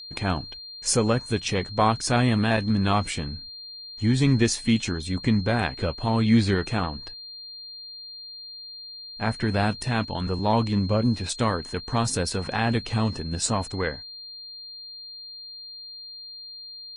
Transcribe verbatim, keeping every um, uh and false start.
account, select the checkbox I am admin option. Using this features you can back up all user account. After that, tap on the login button to start the process of add account in the software.